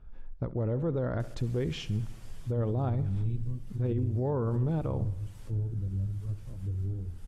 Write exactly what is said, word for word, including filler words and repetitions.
that whatever their activation, their life, they were metal.